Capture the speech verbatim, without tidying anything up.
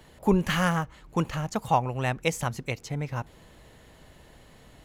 คุณทาคุณทาเจ้าของโรงแรม เอส สามสิบเอ็ด ใช่ไหมครับ